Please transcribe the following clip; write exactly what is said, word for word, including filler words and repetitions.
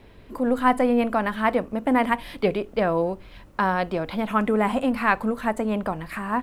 คุณลูกค้าใจเย็นๆก่อนนะคะเดี๋ยวไม่เป็นไรนะคะเดี๋ยวเดี๋ยวเดี๋ยวธัญฑรดูแลให้เองค่ะคุณลูกค้าใจเย็นก่อนนะคะ